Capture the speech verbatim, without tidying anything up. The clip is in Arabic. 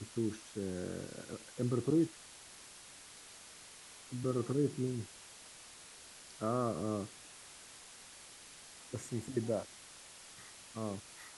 شفتوش آه، امبراطورية امبراطورية مين؟ اه اه بس نسيت بقى. اه